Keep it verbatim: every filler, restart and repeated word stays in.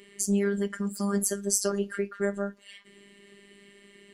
near the confluence of the Stony Creek River.